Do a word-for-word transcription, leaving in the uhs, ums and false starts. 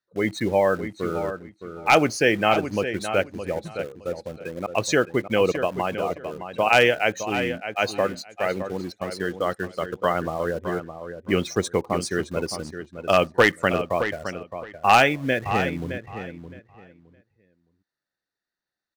way too hard. Way for, too hard for, I would say not as much respect as y'all do. That's one thing. And I'll share a quick note about my doctor. So I actually I started subscribing to one of these concierge doctors, Doctor Brian Lowry out here. He owns Frisco Concierge Medicine. A great friend of the podcast. I met him when